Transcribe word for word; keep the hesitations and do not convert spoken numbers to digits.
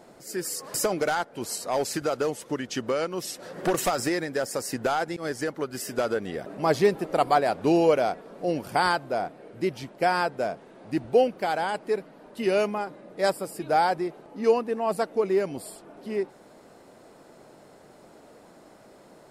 São gratos aos cidadãos curitibanos por fazerem dessa cidade um exemplo de cidadania. Uma gente trabalhadora, honrada, dedicada, de bom caráter, que ama essa cidade e onde nós acolhemos, que